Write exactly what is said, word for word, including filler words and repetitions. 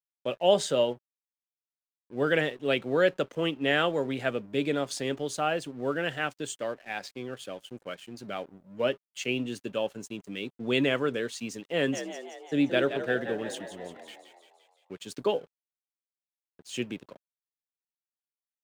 but also we're gonna like we're at the point now where we have a big enough sample size. We're gonna have to start asking ourselves some questions about what changes the Dolphins need to make whenever their season ends to be better prepared to go win a Super Bowl next year, which is the goal. It should be the goal.